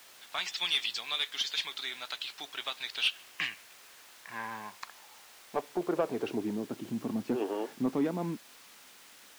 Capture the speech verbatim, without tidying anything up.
Państwo nie widzą, no ale jak już jesteśmy tutaj na takich półprywatnych też... No półprywatnie też mówimy o takich informacjach. Mhm. No to ja mam